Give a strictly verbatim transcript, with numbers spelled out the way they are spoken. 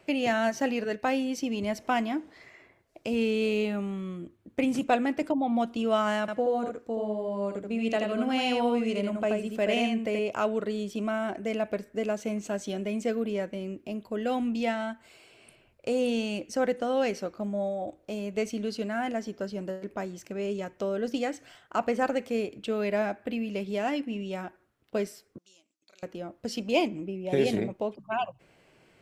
Quería salir del país y vine a España, em, principalmente como motivada por, por vivir algo nuevo, vivir en un país diferente, aburridísima de la, per- de la sensación de inseguridad en, en Colombia, eh, sobre todo eso, como eh, desilusionada de la situación del país que veía todos los días, a pesar de que yo era privilegiada y vivía pues bien, relativa, pues sí bien, vivía Sí, bien, no me sí. puedo quejar.